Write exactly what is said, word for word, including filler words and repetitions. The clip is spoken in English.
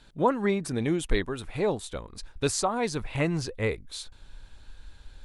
One reads in the newspapers of hailstones the size of hens' eggs.